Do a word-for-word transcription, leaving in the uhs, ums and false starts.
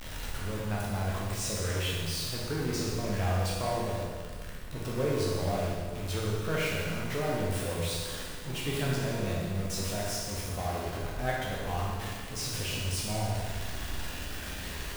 really mathematical considerations have previously pointed out as probable that the waves of light exert a pressure or driving force which becomes evident when its effects if the body acted upon is sufficiently small.